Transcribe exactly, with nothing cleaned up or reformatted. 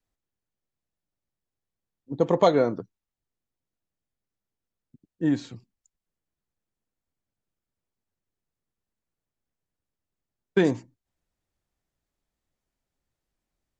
Muita propaganda. Isso. Sim.